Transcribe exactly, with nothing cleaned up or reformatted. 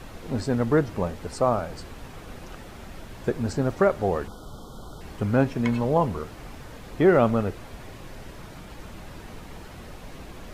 thickness in a bridge blank, the size, thickness in a fretboard, dimensioning the lumber. Here I'm going to